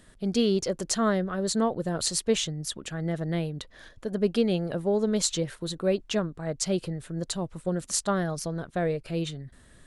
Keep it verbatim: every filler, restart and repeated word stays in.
Indeed, at the time I was not without suspicions, which I never named, that the beginning of all the mischief was a great jump I had taken from the top of one of the stiles on that very occasion.